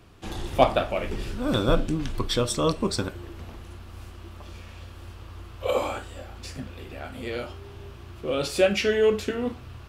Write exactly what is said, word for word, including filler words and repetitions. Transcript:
Fuck that, buddy. Oh, that bookshelf still has books in it. Oh, yeah. I'm just going to lay down here for a century or two.